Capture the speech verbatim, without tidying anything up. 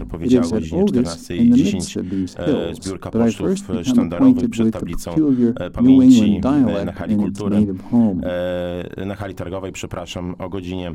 powiedziały o godzinie czternastej dziesięć zbiórka pocztów sztandarowych przed tablicą pamięci na hali kultury, na hali targowej, przepraszam, o godzinie